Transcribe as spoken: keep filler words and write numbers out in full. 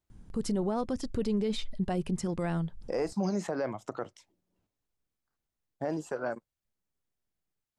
Put in a well-buttered pudding dish and bake until brown. اسمه هاني سلامة، افتكرت. هاني سلامة.